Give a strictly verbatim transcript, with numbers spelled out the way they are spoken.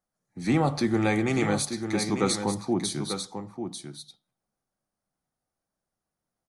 Viimati küll nägin inimest, kes luges Konfutsiust.